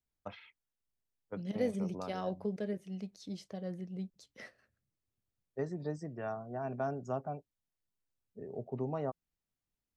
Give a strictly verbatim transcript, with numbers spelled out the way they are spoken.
Ne Çocukken rezillik yaşadılar ya. yani. Okulda rezillik, işte rezillik. Rezil rezil ya. Yani ben zaten e, okuduğuma